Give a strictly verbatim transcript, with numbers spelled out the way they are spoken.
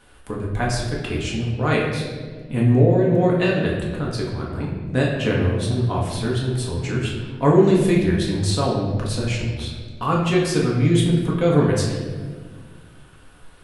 for the pacification of riots, and more and more evident, consequently, that generals and officers and soldiers are only figures in solemn processions, objects of amusement for governments,